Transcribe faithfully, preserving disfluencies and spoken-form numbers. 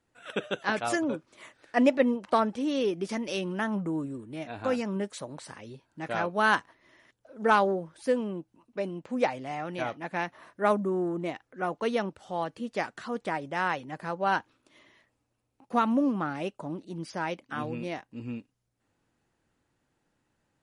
อ่าซึ่งอันนี้เป็นตอนที่ดิฉันเองนั่งดูอยู่เนี่ยก็ยังนึกสงสัยนะคะว่าเราซึ่งเป็นผู้ใหญ่แล้วเนี่ยนะคะเราดูเนี่ยเราก็ยังพอที่จะเข้าใจได้นะคะว่าความมุ่งหมายของ Inside Out เนี่ย